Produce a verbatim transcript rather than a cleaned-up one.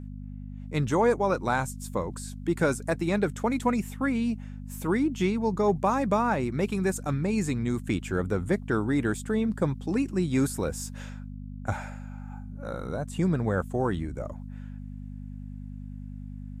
Enjoy it while it lasts, folks, because at the end of twenty twenty-three, three G will go bye-bye, making this amazing new feature of the Victor Reader stream completely useless. Uh, uh, that's humanware for you, though.